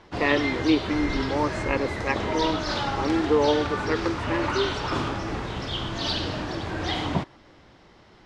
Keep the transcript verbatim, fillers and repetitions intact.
Can anything be more satisfactory under all the circumstances?